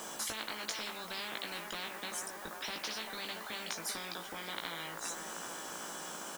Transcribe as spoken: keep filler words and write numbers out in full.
sat on a table there in the darkness with patches of green and crimson swimming before my eyes.